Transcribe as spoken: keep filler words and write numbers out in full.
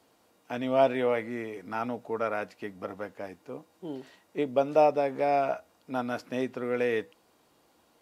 ಅನಿವಾರ್ಯವಾಗಿ ನಾನು ಕೂಡ ರಾಜಕೀಯಕ್ಕೆ ಬರಬೇಕಾಯಿತು. ಈಗ ಬಂದಾದಾಗ ನನ್ನ ಸ್ನೇಹಿತರುಗಳೇ